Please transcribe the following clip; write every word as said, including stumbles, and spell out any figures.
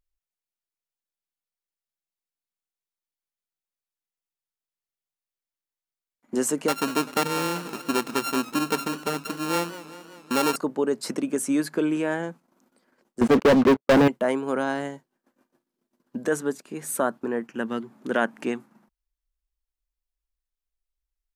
जैसे कि आप देख पा रहे हैं इसकी बैटरी फुल तीन परसेंट पहुंच चुकी है। मैंने इसको पूरे अच्छी तरीके से यूज कर लिया है। जैसे कि आप देख पा रहे हैं टाइम हो रहा है दस बज के सात मिनट लगभग रात के।